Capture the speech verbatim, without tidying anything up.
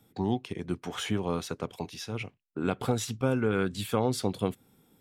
technique et de poursuivre cet apprentissage. La principale différence entre un